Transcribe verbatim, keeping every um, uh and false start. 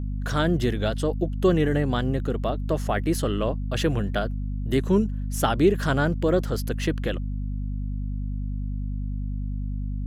खान जिर्गाचो उक्तो निर्णय मान्य करपाक तो फाटीं सरलो अशें म्हण्टात, देखून साबीर खानान परत हस्तक्षेप केलो.